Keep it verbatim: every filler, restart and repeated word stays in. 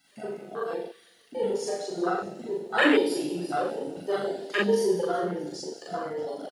you know, such a lot of people, I'm going to use out of them, but then, and this is the other reason to cover all that.